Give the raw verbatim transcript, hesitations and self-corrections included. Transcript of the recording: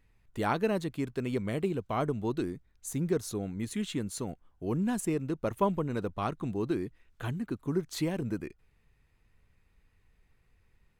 தியாகராஜ கீர்த்தனைய மேடையில பாடும்போது சிங்கர்ஸும் மியூசிஷியன்ஸும் ஒன்னா சேர்ந்து பெர்ஃபார்ம் பண்ணுனத பார்க்கும்போது கண்ணுக்கு குளிர்ச்சியா இருந்தது.